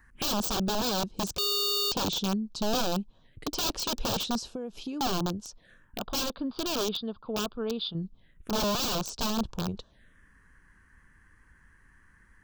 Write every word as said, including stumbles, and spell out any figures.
Hence, I believe his invitation to me could tax your patience for a few moments upon a consideration of cooperation from a moral standpoint.